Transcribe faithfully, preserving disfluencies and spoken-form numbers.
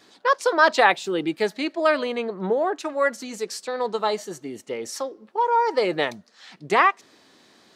Not so much, actually, because people are leaning more towards these external devices these days. So what are they then? D A C